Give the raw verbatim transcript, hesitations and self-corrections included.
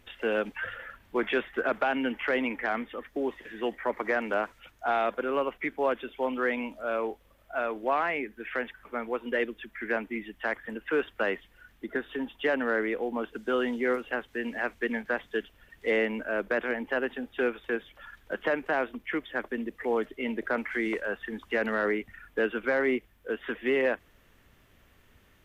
um, were just abandoned training camps. Of course, this is all propaganda, uh, but a lot of people are just wondering uh, uh, why the French government wasn't able to prevent these attacks in the first place. Because since January, almost a billion euros has been have been invested in uh, better intelligence services. Uh, ten thousand troops have been deployed in the country uh, since January. There's a very uh, severe